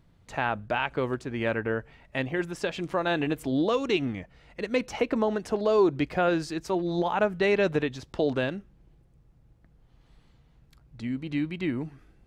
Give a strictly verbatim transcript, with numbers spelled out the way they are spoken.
tab back over to the editor, and here's the session front end, and it's loading. And it may take a moment to load because it's a lot of data that it just pulled in. Doobie doobie doo.